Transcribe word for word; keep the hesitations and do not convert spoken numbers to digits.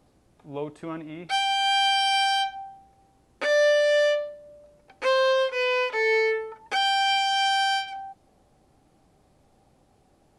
low two on E.